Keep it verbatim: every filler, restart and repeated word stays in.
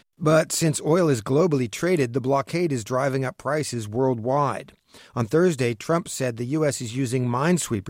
But since oil is globally traded, the blockade is driving up prices worldwide. On Thursday, Trump said the U S is using minesweepers